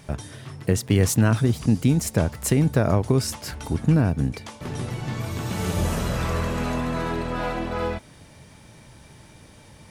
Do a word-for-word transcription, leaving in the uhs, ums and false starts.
S B S Nachrichten, Dienstag, zehnter August. Guten Abend.